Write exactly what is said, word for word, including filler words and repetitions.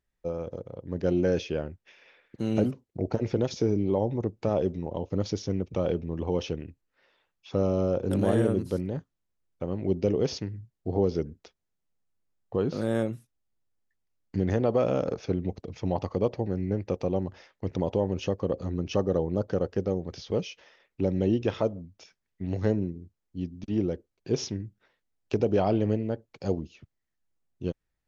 ما جلاش يعني. امم. حلو. وكان في نفس العمر بتاع ابنه او في نفس السن بتاع ابنه اللي هو شن. فالمعلم تمام. اتبناه. تمام. واداله اسم وهو زد. كويس. تمام. من هنا بقى في المكت... في معتقداتهم ان انت طالما كنت مقطوع من شجره من شجره ونكره كده وما تسواش، لما يجي حد مهم يديلك اسم كده بيعلي منك قوي.